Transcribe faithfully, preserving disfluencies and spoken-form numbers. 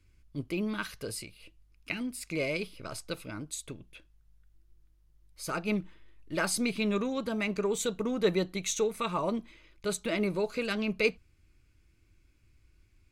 Und den macht er sich, ganz gleich, was der Franz tut. Sag ihm, lass mich in Ruhe oder mein großer Bruder wird dich so verhauen, dass du eine Woche lang im Bett